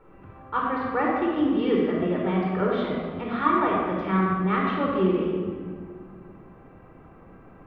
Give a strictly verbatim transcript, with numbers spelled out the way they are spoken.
offers breathtaking views of the Atlantic Ocean and highlights the town's natural beauty.